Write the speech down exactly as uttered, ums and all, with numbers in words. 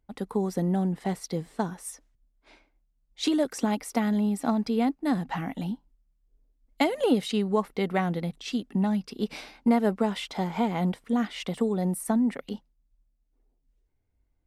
not to cause a non-festive fuss. She looks like Stanley's Auntie Edna, apparently. Only if she wafted round in a cheap nightie, never brushed her hair and flashed at all and sundry.